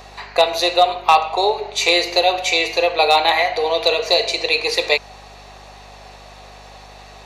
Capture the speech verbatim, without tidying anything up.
कम से कम आपको छः तरफ छः तरफ लगाना है, दोनों तरफ से अच्छी तरीके से पैक